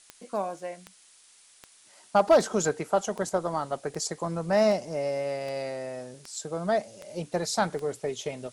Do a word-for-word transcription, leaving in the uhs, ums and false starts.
cose. Ma poi scusa, ti faccio questa domanda perché secondo me, eh, secondo me è interessante quello che stai dicendo.